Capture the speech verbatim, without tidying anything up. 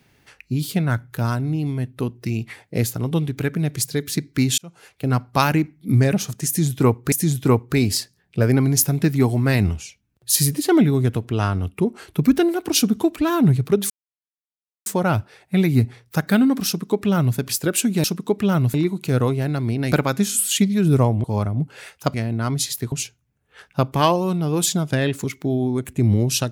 είχε να κάνει με το ότι αισθανόταν ότι πρέπει να επιστρέψει πίσω και να πάρει μέρος αυτής της ντροπής, της ντροπής, δηλαδή να μην αισθάνεται διωγμένος. Συζητήσαμε λίγο για το πλάνο του, το οποίο ήταν ένα προσωπικό πλάνο για πρώτη φορά. Έλεγε, θα κάνω ένα προσωπικό πλάνο, θα επιστρέψω για προσωπικό πλάνο, θα λίγο καιρό, για ένα μήνα, θα περπατήσω στους ίδιους δρόμους χώρα μου, θα πάω για ενάμιση στίχους, θα πάω να δω συναδέλφους που εκτιμούσα